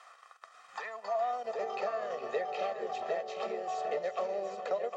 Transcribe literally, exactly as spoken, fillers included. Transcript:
They're one of a kind, they're Cabbage Patch Kids in their own color.